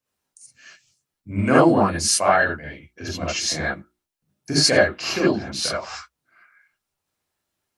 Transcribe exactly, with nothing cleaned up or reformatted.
No one inspired me as much as him. This guy killed himself.